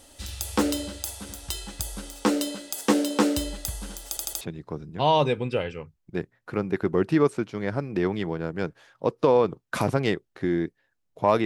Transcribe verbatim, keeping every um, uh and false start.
션이 있거든요. 아, 네, 뭔지 알죠. 네. 그런데 그 멀티버스 중에 한 내용이 뭐냐면 어떤 가상의 그 과학의